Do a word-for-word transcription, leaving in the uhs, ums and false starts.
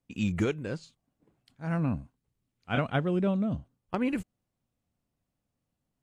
e-goodness. I don't know. I don't. I really don't know. I mean, if